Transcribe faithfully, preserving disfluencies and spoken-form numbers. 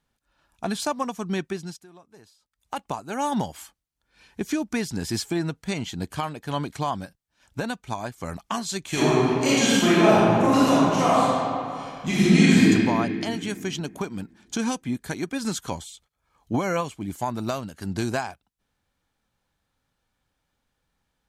And if someone offered me a business deal like this, I'd bite their arm off. If your business is feeling the pinch in the current economic climate, then apply for an unsecured interest-free loan from the Common Trust. You can use it to buy energy-efficient equipment to help you cut your business costs. Where else will you find a loan that can do that?